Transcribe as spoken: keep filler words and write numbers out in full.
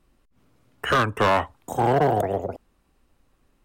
Kenta